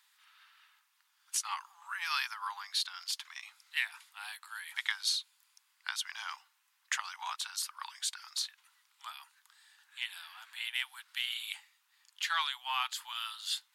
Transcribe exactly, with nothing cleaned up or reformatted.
It's not really the Rolling Stones to me. Yeah, I agree. Because, as we know, Charlie Watts is the Rolling Stones. Well, you know, I mean, it would be... Charlie Watts was